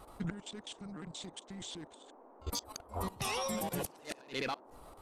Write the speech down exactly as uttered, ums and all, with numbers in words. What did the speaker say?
six hundred sixty-six.